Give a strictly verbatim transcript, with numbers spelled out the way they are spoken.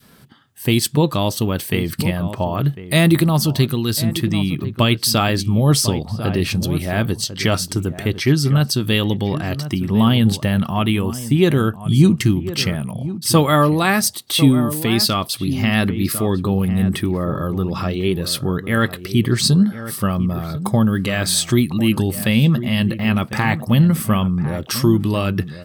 Facebook, also at FaveCanPod. And you can also take a listen to the bite-sized morsel editions we have. It's Just to the Pitches, and that's available at the Lion's Den Audio Theater YouTube channel. So our last two face-offs we had before going into our, our little hiatus were Eric Peterson from uh, Corner Gas Street Legal fame and Anna Paquin from uh, True Blood